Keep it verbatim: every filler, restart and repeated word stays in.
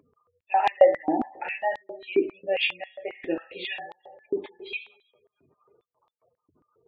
Parallèlement, Alain Gauthier imagine Inspecteur Pyjama en prototype.